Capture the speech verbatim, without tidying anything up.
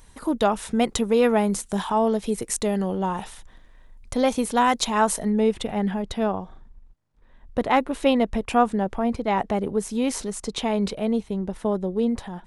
Micheldorf meant to rearrange the whole of his external life, to let his large house and move to an hotel. But Agrafena Petrovna pointed out that it was useless to change anything before the winter.